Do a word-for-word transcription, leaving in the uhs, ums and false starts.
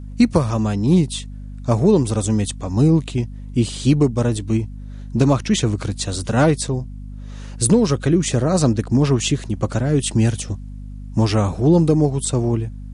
і пагаманіць, агулам зразумець памылкі і хібы барацьбы, дамагчыся выкрыцця здрайцаў. Зноў жа, калі ўсе разам, дык можа ўсіх не пакараюць смерцю, можа агулам дамогуцца волі.